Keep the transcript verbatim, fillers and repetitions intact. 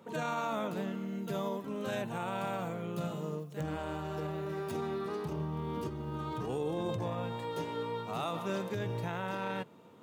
Darling, don't let our love die. Oh, what of the good times